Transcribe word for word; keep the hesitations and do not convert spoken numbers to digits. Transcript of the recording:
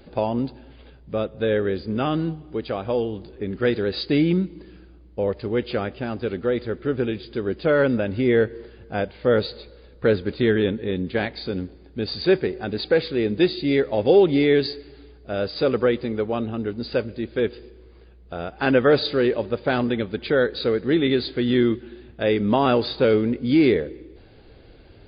pond, but there is none which I hold in greater esteem, or to which I count it a greater privilege to return than here at First Presbyterian in Jackson, Mississippi, and especially in this year of all years, uh, celebrating the one hundred seventy-fifth uh, anniversary of the founding of the church. So it really is for you a milestone year.